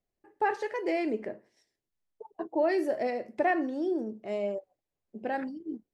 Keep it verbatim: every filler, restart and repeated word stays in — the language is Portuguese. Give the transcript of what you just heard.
parte acadêmica. Uma coisa, é, para mim, é, para mim